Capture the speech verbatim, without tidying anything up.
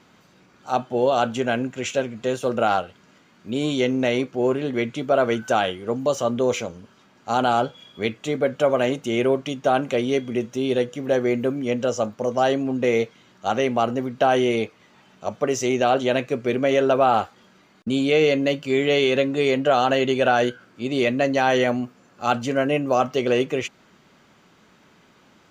அப்போது அர்ஜுனன் கிருஷ்ணர்கிட்டே சொல்கிறார், நீ என்னை போரில் வெற்றி பெற வைத்தாய், ரொம்ப சந்தோஷம். ஆனால் வெற்றி பெற்றவனை தேரோட்டித்தான் கையை பிடித்து இறக்கிவிட வேண்டும் என்ற சம்பிரதாயம் உண்டே, அதை மறந்துவிட்டாயே. அப்படி செய்தால் எனக்கு பெருமையல்லவா? நீயே என்னை கீழே இறங்கு என்று ஆணையிடுகிறாய். இது என்ன நியாயம்? அர்ஜுனனின் வார்த்தைகளை கிருஷ்ண